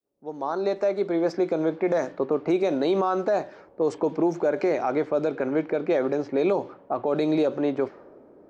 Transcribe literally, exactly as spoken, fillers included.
वो मान लेता है कि प्रीवियसली कन्विक्टेड है तो तो ठीक है, नहीं मानता है तो उसको प्रूव करके आगे फर्दर कन्विक्ट करके एविडेंस ले लो, अकॉर्डिंगली अपनी जो